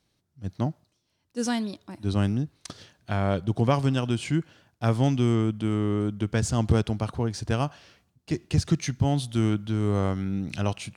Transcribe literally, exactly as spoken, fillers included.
maintenant. Deux ans et demi, ouais. Deux ans et demi. Euh, donc on va revenir dessus. Avant de, de, de passer un peu à ton parcours, et cetera, qu'est-ce que tu penses de... de euh, alors tu,